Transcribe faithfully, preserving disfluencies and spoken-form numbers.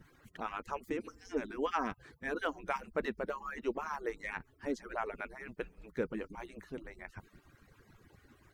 ทำฝีมือหรือว่าในเรื่องของการประดิษฐ์ประดอยอยู่บ้านอะไรเงี้ยให้ใช้เวลาเหล่านั้นให้มันเป็นเกิดประโยชน์มากยิ่งขึ้นอะไรเงี้ยครับ